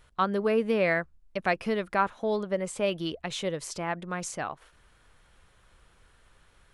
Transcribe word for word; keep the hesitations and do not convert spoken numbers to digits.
On the way there, if I could have got hold of an assegai, I should have stabbed myself.